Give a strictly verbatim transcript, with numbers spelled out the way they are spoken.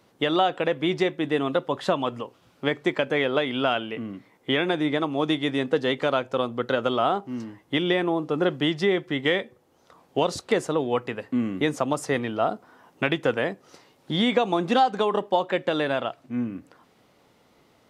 ಎಲ್ಲ ಕಡೆ ಬಿಜೆಪಿ ಇದೇನು ಅಂದ್ರೆ ಪಕ್ಷ ಮೊದಲು, ವ್ಯಕ್ತಿಗತೆ ಎಲ್ಲ ಇಲ್ಲ ಅಲ್ಲಿ. ಎರಡನೇದಿಗೇನೋ ಮೋದಿಗಿದಿ ಅಂತ ಜೈಕಾರ ಆಗ್ತಾರೋ ಅಂದ್ಬಿಟ್ರೆ ಅದಲ್ಲ. ಇಲ್ಲೇನು ಅಂತಂದ್ರೆ ಬಿಜೆಪಿಗೆ ವರ್ಸ್ಟ್ ಕೇಸಲ್ಲಿ ಓಟಿದೆ, ಏನ್ ಸಮಸ್ಯೆ ಏನಿಲ್ಲ, ನಡೀತದೆ. ಈಗ ಮಂಜುನಾಥ್ ಗೌಡ್ರ ಪಾಕೆಟ್ ಅಲ್ಲಿ ಏನಾರ